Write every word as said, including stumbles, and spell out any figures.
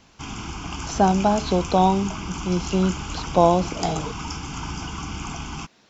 Sambal Sotong Sesame Balls and